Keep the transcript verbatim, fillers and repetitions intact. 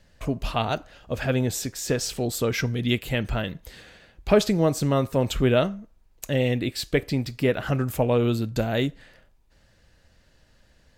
part of having a successful social media campaign. Posting once a month on Twitter and expecting to get one hundred followers a day